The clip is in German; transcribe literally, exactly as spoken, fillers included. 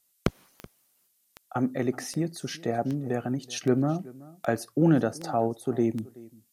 Am Elixier zu sterben wäre nicht schlimmer, als ohne das Tao zu leben.